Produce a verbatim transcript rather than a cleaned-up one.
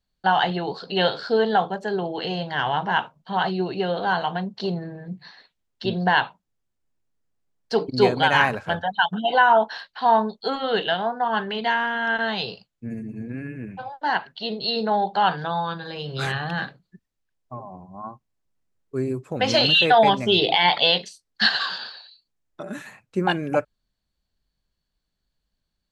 เราอายุเยอะขึ้นเราก็จะรู้เองอะว่าแบบพออายุเยอะอะแล้วมันกินกินแบบจกินุกๆอะเยอะไม่ได้เหรอครับมันจะทำให้เราท้องอืดแล้วก็นอนไม่ได้อืมต้องแบบกินอีโนก่อนนอนอะไรอย่างเงี้ยอ๋ออุ้ยผมไม่ยังไม่เคยใช่อีโนสิเป็นอย่างนี้ แอร์เอ็กซ์ที่มันลด